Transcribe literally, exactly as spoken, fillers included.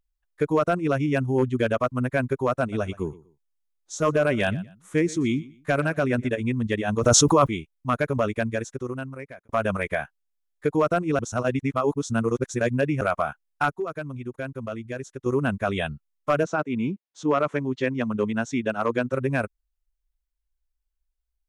Kekuatan ilahi Yan Huo juga dapat menekan kekuatan ilahiku. Saudara Yan, Fei Sui, karena kalian tidak ingin menjadi anggota suku api, maka kembalikan garis keturunan mereka kepada mereka. Kekuatan ilahi besar adit di paukus nanurut eksiragna diharapa. Aku akan menghidupkan kembali garis keturunan kalian. Pada saat ini, suara Feng Wuchen yang mendominasi dan arogan terdengar.